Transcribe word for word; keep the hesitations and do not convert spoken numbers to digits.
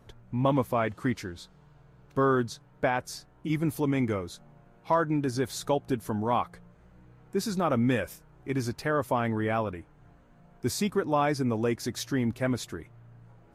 mummified creatures. Birds, bats, even flamingos, hardened as if sculpted from rock. This is not a myth, it is a terrifying reality. The secret lies in the lake's extreme chemistry.